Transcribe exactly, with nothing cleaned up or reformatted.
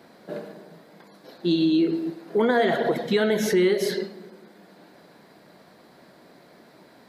Y una de las cuestiones es